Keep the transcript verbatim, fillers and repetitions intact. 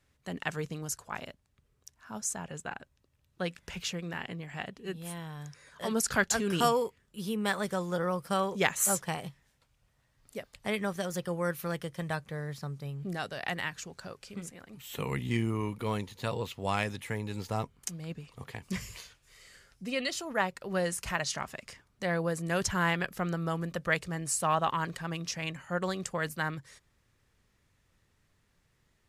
Then everything was quiet. How sad is that? Like, picturing that in your head. It's yeah. almost a, cartoony. A coat, he meant like a literal coat? Yes. Okay. Yep. I didn't know if that was like a word for like a conductor or something. No, the, an actual coat came hmm. sailing. So are you going to tell us why the train didn't stop? Maybe. Okay. The initial wreck was catastrophic. There was no time from the moment the brakemen saw the oncoming train hurtling towards them